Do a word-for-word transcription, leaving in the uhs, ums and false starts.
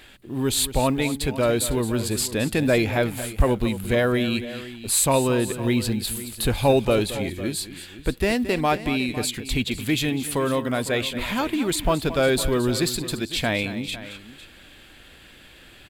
responding to those who are resistant, and they have probably very solid reasons to hold those views. But then there might be a strategic vision for an organization. How do you respond to those who are resistant to the change